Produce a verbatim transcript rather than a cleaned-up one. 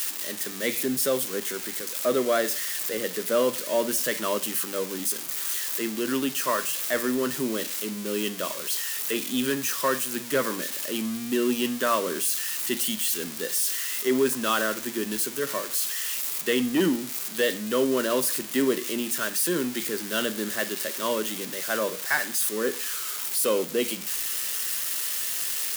and to make themselves richer, because otherwise they had developed all this technology for no reason. They literally charged everyone who went a million dollars. They even charged the government a million dollars to teach them this. It was not out of the goodness of their hearts. They knew that no one else could do it anytime soon because none of them had the technology and they had all the patents for it. So they could